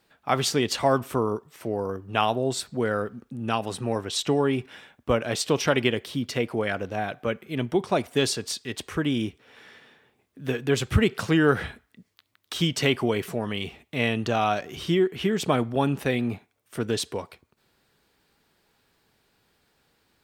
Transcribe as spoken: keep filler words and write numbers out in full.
Obviously, it's hard for, for novels where novels more of a story, but I still try to get a key takeaway out of that. But in a book like this, it's it's pretty, the, there's a pretty clear key takeaway for me. And uh, here here's my one thing for this book.